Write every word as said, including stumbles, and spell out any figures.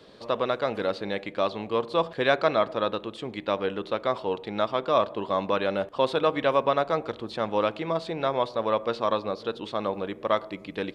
Պաշտպանական գրասենյակի կազմում գործող Քրեական արդարադատություն գիտավերլուծական խորհրդի նախագահ Արտուր Ղամբարյանը խոսելով իրավաբանական կրթության որակի մասին նա մասնավորապես առանձնացրեց ուսանողների պրակտիկ գիտելիք